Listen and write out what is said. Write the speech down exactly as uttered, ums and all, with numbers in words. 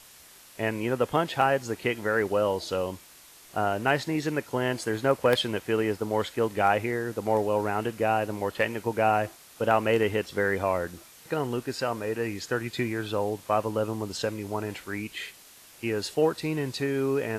And, you know, the punch hides the kick very well, so uh, nice knees in the clinch. There's no question that Fili is the more skilled guy here, the more well-rounded guy, the more technical guy, but Almeida hits very hard. Looking on Lucas Almeida, he's thirty-two years old, five eleven with a seventy-one inch reach. He is fourteen and two and